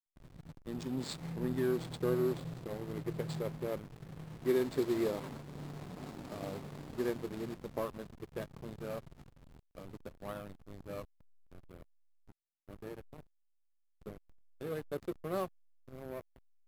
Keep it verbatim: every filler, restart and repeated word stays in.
engines, ring gears, starters. So we're going to get that stuff done. Get into the uh, uh, get into the engine compartment, get that cleaned up, uh, get that wiring cleaned up, and uh, one day at a time. So anyway, that's it for now.